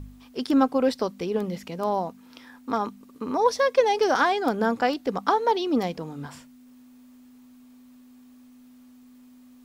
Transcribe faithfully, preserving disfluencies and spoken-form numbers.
行きまくる人っているんですけど、まあ申し訳ないけど、ああいうのは何回行ってもあんまり意味ないと思います。